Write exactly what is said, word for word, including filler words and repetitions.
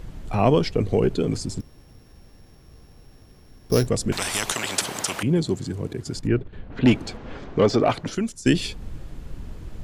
Aber Stand heute, und das ist ein Zeug, was mit der herkömmlichen Turbine, so wie sie heute existiert, fliegt. neunzehnhundertachtundfünfzig